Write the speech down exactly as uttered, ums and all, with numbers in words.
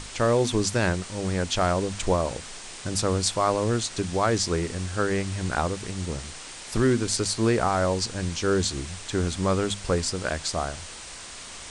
Charles was then only a child of twelve, and so his followers did wisely in hurrying him out of England, through the Scilly Isles and Jersey, to his mother's place of exile.